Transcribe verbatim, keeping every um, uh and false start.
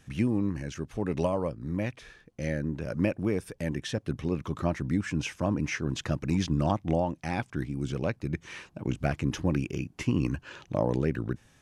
Bune has reported Lara met and uh, met with and accepted political contributions from insurance companies not long after he was elected. That was back in twenty eighteen. Lara later re-